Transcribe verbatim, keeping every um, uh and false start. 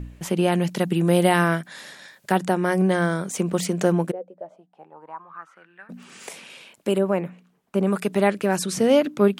Sería nuestra primera Carta Magna cien por ciento democrática, así que logramos hacerlo. Pero bueno, tenemos que esperar qué va a suceder porque